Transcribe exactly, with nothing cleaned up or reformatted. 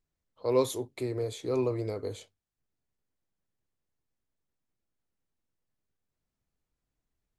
خلاص اوكي ماشي، يلا بينا يا باشا.